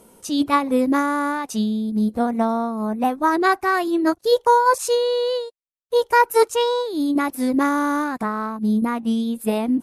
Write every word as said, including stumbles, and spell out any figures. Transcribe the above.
ちだるまちにとろれは魔界の貴公子。いかつち稲妻がみなり全